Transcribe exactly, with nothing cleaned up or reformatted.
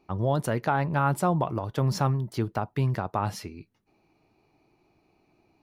行旺仔街亞洲脈絡中心要搭邊架巴士